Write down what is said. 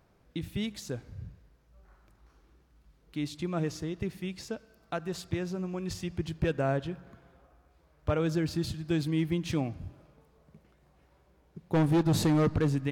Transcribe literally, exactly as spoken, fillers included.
e fixa, que estima a receita e fixa a despesa no município de Piedade para o exercício de dois mil e vinte e um. Convido o senhor presidente